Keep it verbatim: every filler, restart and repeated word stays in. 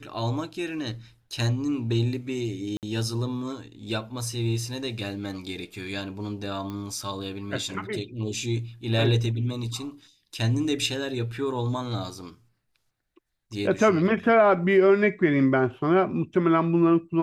almak yerine kendin belli bir yazılımı yapma seviyesine de gelmen gerekiyor. Yani bunun devamını sağlayabilmen E, için, bu tabii, teknolojiyi tabii. ilerletebilmen için kendin de bir şeyler yapıyor olman lazım diye Ya tabii düşünüyorum. mesela bir örnek vereyim ben sana. Muhtemelen bunların